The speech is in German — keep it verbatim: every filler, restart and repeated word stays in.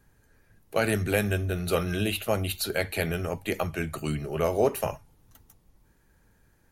Bei dem blendenden Sonnenlicht war nicht zu erkennen, ob die Ampel grün oder rot war.